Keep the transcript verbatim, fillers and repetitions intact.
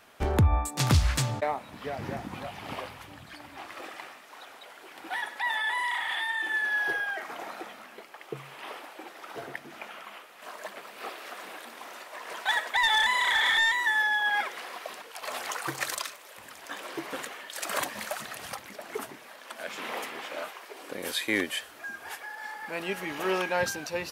Ja, ja, ja, ja. Thing is huge. Man, you'd be really nice and tasty.